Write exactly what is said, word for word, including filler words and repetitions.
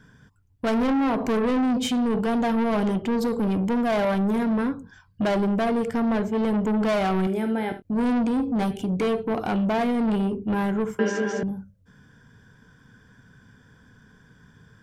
Wanyama wa porini nchini Uganda huwa wanatunzwa kwenye mbuga ya wanyama mbalimbali kama vile mbuga ya wanyama ya Bwindi na Kideko ambayo ni maarufu sana.